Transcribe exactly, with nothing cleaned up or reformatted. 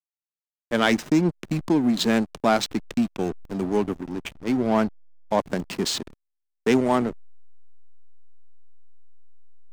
And I think people resent plastic people in the world of religion. They want authenticity. They want